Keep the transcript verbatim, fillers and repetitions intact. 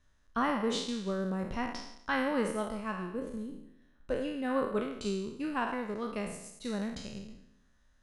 I wish you were my pet. I always love to have you with me. But you know it wouldn't do. You have your little guests to entertain.